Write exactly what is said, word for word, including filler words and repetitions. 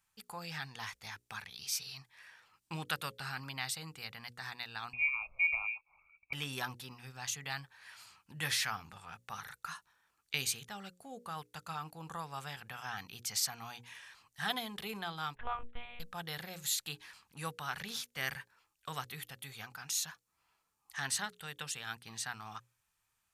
Aikoi hän lähteä Pariisiin, mutta tottahan minä sen tiedän, että hänellä on liiankin hyvä sydän. De chambre parka. Ei siitä ole kuukauttakaan, kun rouva Verdurin itse sanoi. Hänen rinnallaan Planté, Paderewski, jopa Richter ovat yhtä tyhjän kanssa. Hän saattoi tosiaankin sanoa,